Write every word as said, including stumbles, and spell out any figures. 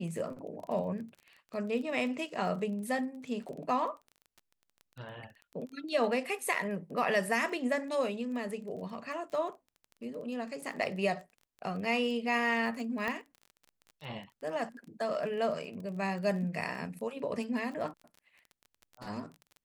nghỉ dưỡng cũng ổn. Còn nếu như mà em thích ở bình dân thì cũng có. À, Cũng có nhiều cái khách sạn gọi là giá bình dân thôi nhưng mà dịch vụ của họ khá là tốt. Ví dụ như là khách sạn Đại Việt ở ngay ga Thanh Hóa, à, rất là tiện lợi và gần cả phố đi bộ Thanh Hóa nữa. à. Đó.